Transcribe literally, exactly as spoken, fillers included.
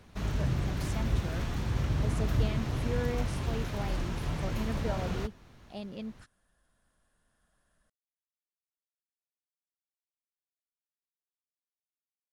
Center is again furiously blamed for inability and in